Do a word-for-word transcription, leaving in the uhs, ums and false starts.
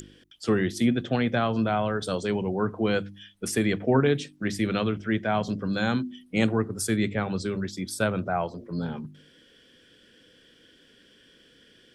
So we received the twenty thousand dollars. I was able to work with the city of Portage, receive another three thousand dollars from them, and work with the city of Kalamazoo and receive seven thousand dollars from them.